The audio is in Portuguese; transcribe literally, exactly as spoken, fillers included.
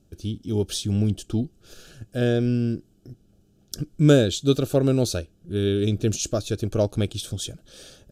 a ti, eu aprecio muito tu, um, mas de outra forma eu não sei, uh, em termos de espaço temporal, como é que isto funciona.